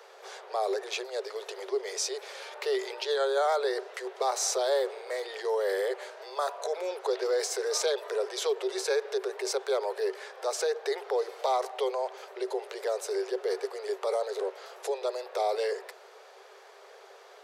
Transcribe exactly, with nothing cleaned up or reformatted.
ma la glicemia degli ultimi due mesi, che in generale più bassa è meglio è, ma comunque deve essere sempre al di sotto di sette, perché sappiamo che da sette in poi partono le complicanze del diabete, quindi è il parametro fondamentale